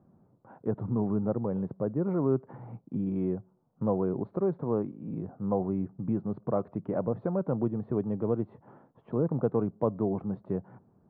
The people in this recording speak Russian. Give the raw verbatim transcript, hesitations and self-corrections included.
эту новую нормальность поддерживают, и новые устройства, и новые бизнес-практики. Обо всем этом будем сегодня говорить с человеком, который по должности